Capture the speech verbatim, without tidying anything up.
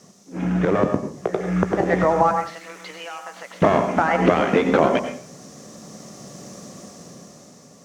Still up. Go Washington, route to the office, extend five. Fine, incoming.